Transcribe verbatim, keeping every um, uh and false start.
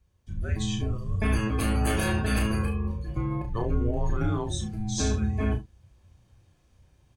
Make sure no one else can see.